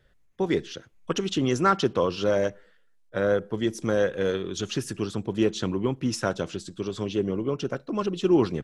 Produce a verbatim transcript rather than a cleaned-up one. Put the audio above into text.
powietrze. Oczywiście nie znaczy to, że powiedzmy, że wszyscy, którzy są powietrzem, lubią pisać, a wszyscy, którzy są ziemią, lubią czytać. To może być różnie.